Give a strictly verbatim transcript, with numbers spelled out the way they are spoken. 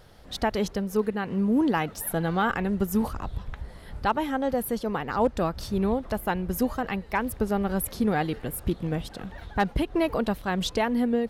statte ich dem sogenannten Moonlight Cinema einen Besuch ab. Dabei handelt es sich um ein Outdoor-Kino, das seinen Besuchern ein ganz besonderes Kinoerlebnis bieten möchte. Beim Picknick unter freiem Sternenhimmel